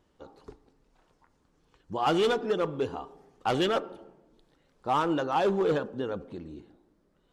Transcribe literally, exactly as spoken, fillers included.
वो अज़ीनत ले रब्बिहा, अज़ीनत कान लगाए हुए है अपने रब के लिए,